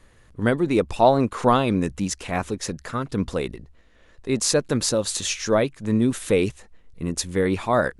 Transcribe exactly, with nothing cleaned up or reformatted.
Remember the appalling crime that these Catholics had contemplated. They had set themselves to strike the new faith in its very heart.